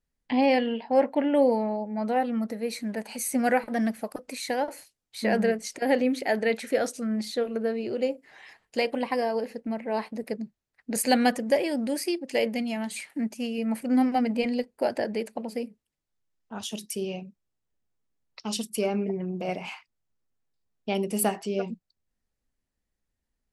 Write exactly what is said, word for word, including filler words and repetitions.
هي الحوار كله موضوع الموتيفيشن ده، تحسي مرة واحدة انك فقدتي الشغف، مش قادرة مم. تشتغلي، مش قادرة تشوفي اصلا الشغل ده بيقول ايه. تلاقي كل حاجة وقفت مرة واحدة كده. بس لما تبدأي وتدوسي بتلاقي الدنيا ماشية. انتي المفروض ان هما مدين لك وقت قد ايه تخلصيه؟ عشر ايام. عشر ايام من امبارح، يعني تسعة ايام.